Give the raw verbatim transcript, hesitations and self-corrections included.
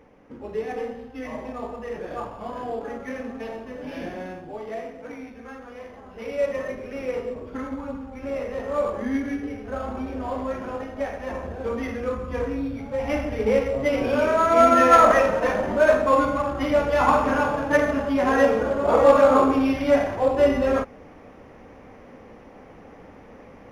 Og det er den styrken også dere. Han åpner grunnfestet i. Og jeg fryder meg når jeg ser denne gleden, troens glede, ut ifra min ånd og ifra ditt hjerte, så begynner å gripe hemmelighetene i din frelse. Og du kan si at jeg har kraft til å si Herre, og både familie og venner